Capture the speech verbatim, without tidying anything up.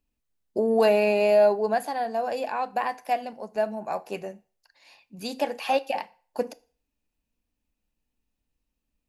و... ومثلا لو ايه اقعد بقى اتكلم قدامهم او كده. دي كانت حاجة كنت.